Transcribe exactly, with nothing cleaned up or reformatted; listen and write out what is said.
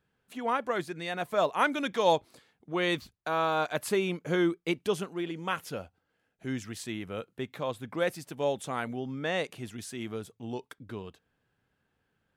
few eyebrows in the N F L. I'm going to go with uh, a team who it doesn't really matter who's receiver, because the greatest of all time will make his receivers look good.